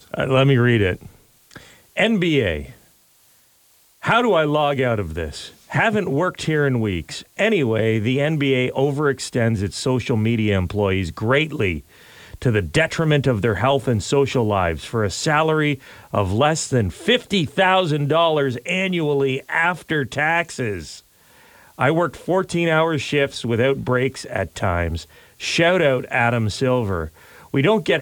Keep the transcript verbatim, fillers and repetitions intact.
Uh, let me read it. N B A. How do I log out of this? Haven't worked here in weeks. Anyway, the N B A overextends its social media employees greatly to the detriment of their health and social lives for a salary of less than fifty thousand dollars annually after taxes. I worked fourteen-hour shifts without breaks at times. Shout out Adam Silver. We don't get